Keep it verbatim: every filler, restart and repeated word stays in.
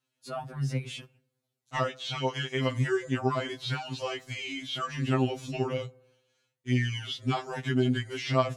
Authorization. Alright, so if I'm hearing you right, it sounds like the Surgeon General of Florida is not recommending the shot